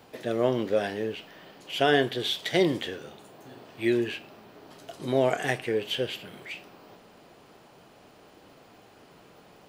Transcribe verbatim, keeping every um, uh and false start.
The wrong values, scientists tend to use more accurate systems.